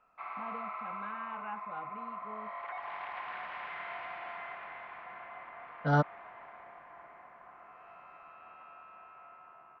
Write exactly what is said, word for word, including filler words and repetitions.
varias chamarras o abrigos. Ah,